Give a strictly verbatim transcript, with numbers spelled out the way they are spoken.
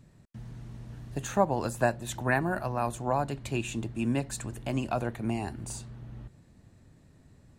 The trouble is that this grammar allows raw dictation to be mixed with any other commands.